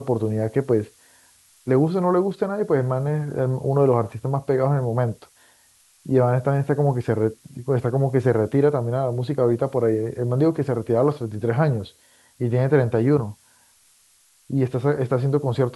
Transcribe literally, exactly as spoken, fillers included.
oportunidad que pues le guste o no le guste a nadie, pues el man es el- uno de los artistas más pegados en el momento. Y el man también está como que se, re- está como que se retira también a la música ahorita por ahí. El man dijo que se retiraba a los treinta y tres años y tiene treinta y uno y está, está haciendo conciertos